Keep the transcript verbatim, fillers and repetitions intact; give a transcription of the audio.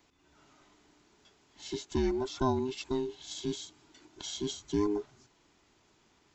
система солнечной системы